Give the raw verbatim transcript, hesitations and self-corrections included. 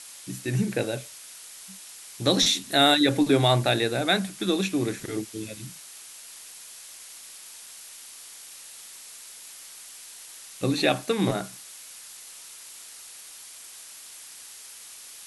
İstediğim kadar. Dalış e, yapılıyor mu Antalya'da? Ben tüplü dalışla uğraşıyorum yani. Dalış yaptın mı?